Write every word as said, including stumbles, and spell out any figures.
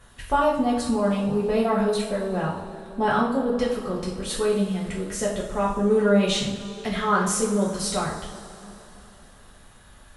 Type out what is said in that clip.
Five next morning, we bade our host farewell, my uncle with difficulty persuading him to accept a proper remuneration, and Hans signaled to start.